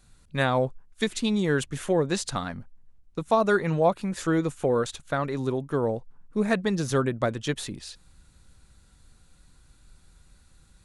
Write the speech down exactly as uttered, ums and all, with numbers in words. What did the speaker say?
Now, fifteen years before this time, the father in walking through the forest found a little girl who had been deserted by the gypsies.